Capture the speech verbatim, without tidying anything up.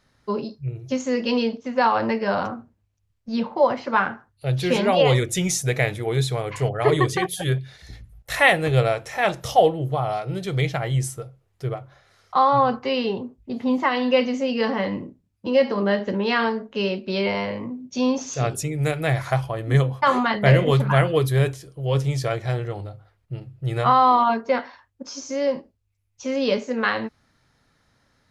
有一嗯，就是给你制造那个疑惑是吧？嗯，就是让我悬念。有惊喜的感觉，我就喜欢有这种。然后有些剧太那个了，太套路化了，那就没啥意思，对吧？哦，对，你平常应该就是一个很应该懂得怎么样给别人惊啊，喜、今那那也还好，也没有，浪漫的反正我反正人是吧？我觉得我挺喜欢看这种的。嗯，你呢？哦，这样其实其实也是蛮